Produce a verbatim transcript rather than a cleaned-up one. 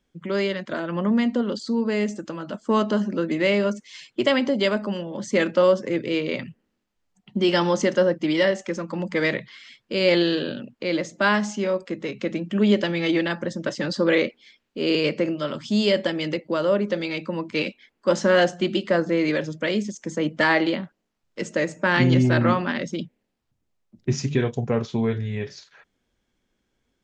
incluye la entrada al monumento, lo subes, te tomas las fotos, los videos y también te lleva como ciertos, eh, eh, digamos, ciertas actividades que son como que ver el, el espacio que te, que te incluye. También hay una presentación sobre eh, tecnología también de Ecuador y también hay como que cosas típicas de diversos países, que está Italia, está España, está Y, Roma, así. y si quiero comprar souvenirs.